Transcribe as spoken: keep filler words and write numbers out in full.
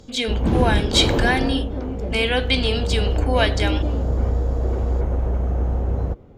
Mji mkuu wa nchi gani? Nairobi ni mji mkuu wa Jamhuri